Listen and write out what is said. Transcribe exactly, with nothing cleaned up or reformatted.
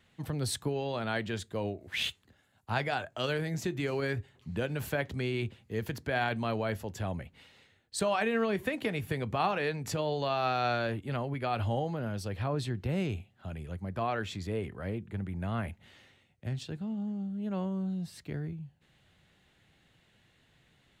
from the school and I just go, I got other things to deal with. Doesn't affect me. If it's bad, my wife will tell me. So I didn't really think anything about it until, uh, you know, we got home and I was like, how was your day, honey? Like my daughter, she's eight, right? Going to be nine. And she's like, oh, you know, scary.